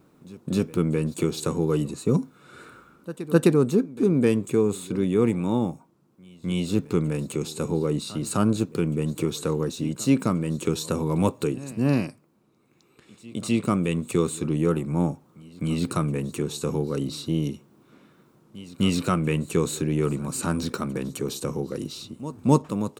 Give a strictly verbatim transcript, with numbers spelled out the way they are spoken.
じゅっぷん勉強した方がいいですよ。だけどじゅっぷん勉強するよりもにじゅっぷん勉強した方がいいし、さんじゅっぷん勉強した方がいいし、いちじかん勉強した方がもっといいですね。いちじかん勉強するよりもにじかん勉強した方がいいし、にじかん勉強するよりもさんじかん勉強した方がいいし、もっともっと